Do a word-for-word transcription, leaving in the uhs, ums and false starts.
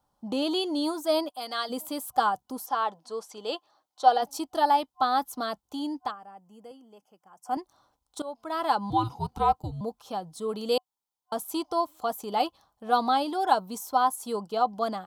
Daily news end एनालिसिसका Tushar जोशीले चलचित्रलाई पाँचमा तिन तारा दिँदै लेखेका छन्, चोपडा र मल्होत्राको मुख्य जोडीले हसी तो फसीलाई रमाइलो र विश्वासयोग्य बनायो।